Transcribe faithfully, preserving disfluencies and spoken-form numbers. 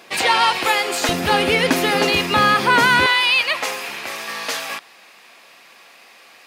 Your friendship for you to leave my